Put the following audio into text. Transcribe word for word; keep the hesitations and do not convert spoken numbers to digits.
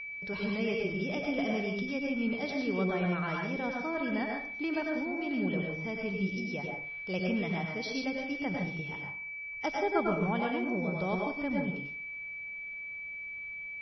حماية البيئة الأمريكية من أجل وضع معايير صارمة لمفهوم الملوثات البيئية، لكنها فشلت في تنفيذها. السبب المعلن هو ضعف التمويل.